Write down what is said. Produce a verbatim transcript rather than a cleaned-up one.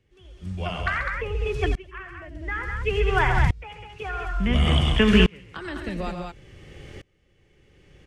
Wow. I think it to be on the nasty list. Thank you. This is deleted. I'm just gonna go out.